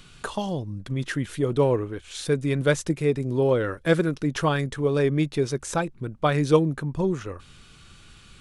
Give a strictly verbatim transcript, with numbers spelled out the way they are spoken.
"Calm, Dmitry Fyodorovich," said the investigating lawyer, evidently trying to allay Mitya's excitement by his own composure.